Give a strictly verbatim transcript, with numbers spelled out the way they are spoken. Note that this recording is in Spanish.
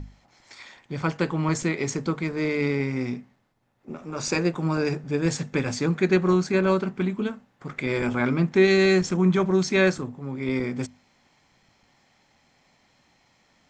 Le falta como ese, ese toque de, no, no sé, de como de, de desesperación que te producía las otras películas, porque realmente, según yo, producía eso, como que